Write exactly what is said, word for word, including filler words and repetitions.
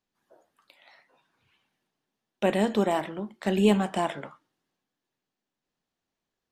Per a aturar-lo calia matar-lo.